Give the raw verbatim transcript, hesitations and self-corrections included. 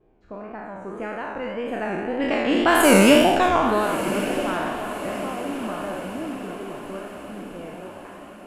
de comunicação social da Presidência da República em parceria com o canal Agora.